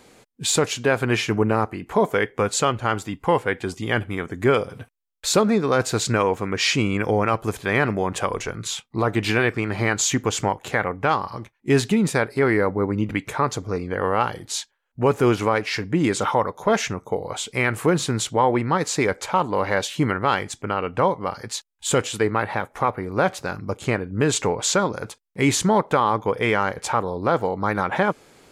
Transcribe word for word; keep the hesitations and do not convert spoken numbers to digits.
Such a definition would not be perfect, but sometimes the perfect is the enemy of the good. Something that lets us know if a machine or an uplifted animal intelligence, like a genetically enhanced super smart cat or dog, is getting to that area where we need to be contemplating their rights. What those rights should be is a harder question, of course, and for instance, while we might say a toddler has human rights but not adult rights, such as they might have property left to them but can't administer or sell it, a smart dog or A I at toddler level might not have.